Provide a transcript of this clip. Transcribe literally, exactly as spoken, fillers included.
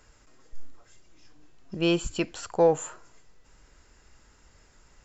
вести псков